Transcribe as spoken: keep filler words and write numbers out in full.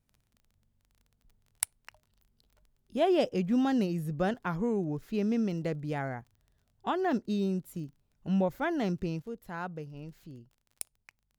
Yɛyɛ adwuma na edziban ahorow wɔ fie memenda biara. Ɔnam iyi nti, mbofra na mpanyimfo taa ba hɛn fie.